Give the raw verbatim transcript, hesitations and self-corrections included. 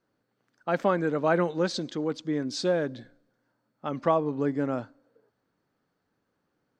I find that if I don't listen to what's being said, I'm probably going to